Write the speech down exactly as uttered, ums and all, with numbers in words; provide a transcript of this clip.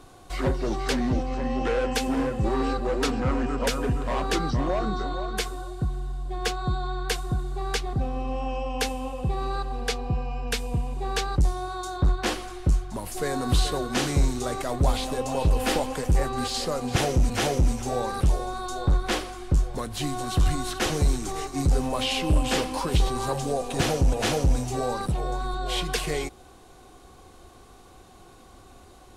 Triple T, bad food, worse weather, Mary Fucking Poppins, London. My phantom so mean, like I watch that motherfucker every Sunday, holy, holy water. My Jesus peace clean, even my shoes are Christians, I'm walking home on holy water. She came